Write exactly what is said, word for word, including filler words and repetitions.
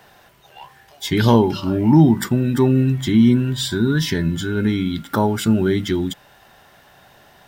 其后五路冲中即因石显之力高升为九卿。